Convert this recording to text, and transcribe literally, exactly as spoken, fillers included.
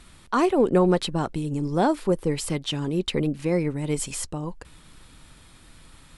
I don't know much about being in love with her, said Johnny, turning very red as he spoke.